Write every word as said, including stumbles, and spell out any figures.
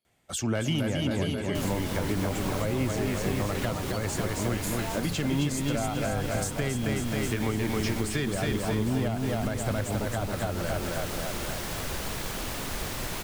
Sulla linea economica del nostro paese, se non a caso può essere noi la vice ministra Castelli del Movimento cinque Stelle, dell'economia, ma è stata convocata